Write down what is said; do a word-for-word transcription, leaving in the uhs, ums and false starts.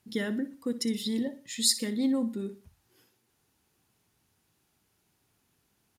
navigable côté ville jusqu'à l'île aux Bœufs.